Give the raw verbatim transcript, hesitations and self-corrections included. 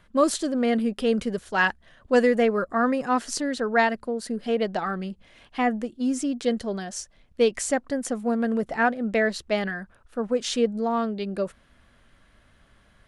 Most of the men who came to the flat, whether they were army officers or radicals who hated the army, had the easy gentleness, the acceptance of women without embarrassed banter, for which she had longed in Gopher.